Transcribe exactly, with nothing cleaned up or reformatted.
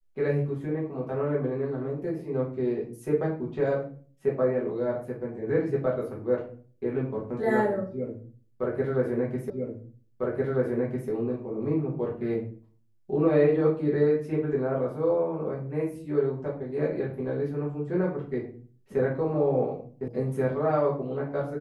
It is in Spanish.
que las discusiones como tal no le envenenen la mente, sino que sepa escuchar, sepa dialogar, sepa entender y sepa resolver, que es lo importante en una Claro, relación. Para que relaciones que se, para que relaciones que se hunden con lo mismo, porque uno de ellos quiere siempre tener la razón, o es necio, le gusta pelear, y al final eso no funciona porque será como encerrado, como una cárcel